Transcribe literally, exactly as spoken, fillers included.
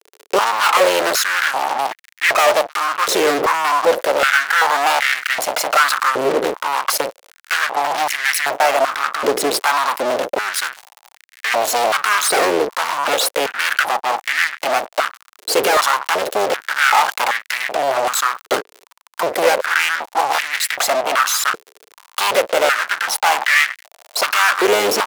Maa oli musaa, joka otettaa Hasion maa hurkkevaan rauhanmääräikäiseksi kansakunnan hyvinvoivaksi. Haakuun ensimmäisenä päivänä tuhatyhdeksänsataaneljäkymmentäkuusi. Hän siinä pääsi ullutta henkisesti virkavapautta näyttämättä, sekä osoittanut kiitettävää ahkeruutta ja tunnolla saattu. Hän työkärjä on järjestyksen pidassa. Kiitettelee tästä sekä yleensä